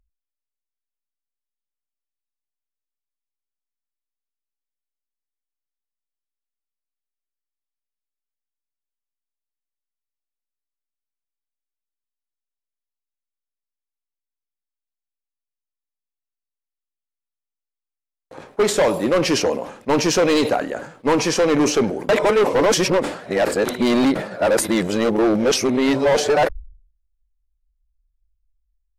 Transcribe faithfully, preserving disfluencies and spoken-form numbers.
Quei soldi non ci sono, non ci sono in Italia, non ci sono in Lussemburgo. E quelli non ci sono. E a Zerchilli, a Steve Newbroom, subito,